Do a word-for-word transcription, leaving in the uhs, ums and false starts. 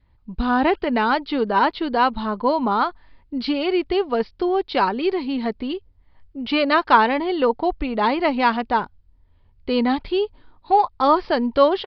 ભારતના જુદા જુદા ભાગોમાં જે રીતે વસ્તુઓ ચાલી રહી હતી, જેના કારણે લોકો પીડાઈ રહ્યા હતા, તેનાથી હું અસંતોષ